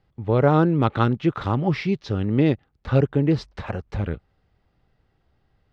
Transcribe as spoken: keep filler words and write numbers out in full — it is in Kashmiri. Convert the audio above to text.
وٲران مکانچہِ خاموشی ژٲنۍ مےٚ تھٔر کنڈِس تھرٕ تھرٕ۔